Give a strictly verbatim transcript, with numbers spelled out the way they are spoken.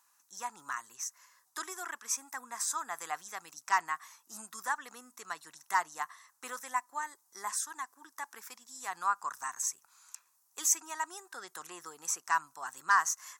y animales, Toledo representa una zona de la vida americana indudablemente mayoritaria, pero de la cual la zona culta preferiría no acordarse. El señalamiento de Toledo en ese campo, además,